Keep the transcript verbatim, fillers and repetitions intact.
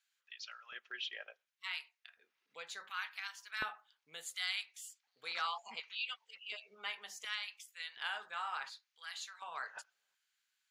These, I really appreciate it. Hey, what's your podcast about? Mistakes. We all, if you don't think you can make mistakes, then, oh gosh, bless your heart.